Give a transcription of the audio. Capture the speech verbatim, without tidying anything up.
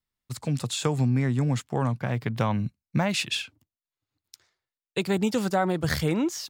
dat komt dat zoveel meer jongens porno kijken dan meisjes? Ik weet niet of het daarmee begint.